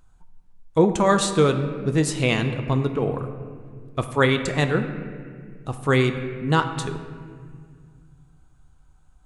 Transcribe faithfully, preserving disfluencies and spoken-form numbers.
Otar stood with his hand upon the door, afraid to enter, afraid not to.